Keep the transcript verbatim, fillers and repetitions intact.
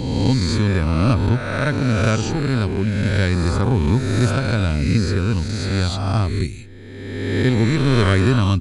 once de agosto, para comentar sobre la política en desarrollo, destaca la agencia de noticias A P. El gobierno de Biden ha